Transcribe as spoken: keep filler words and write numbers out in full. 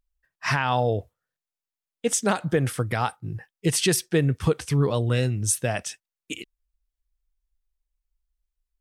how it's not been forgotten. It's just been put through a lens that it,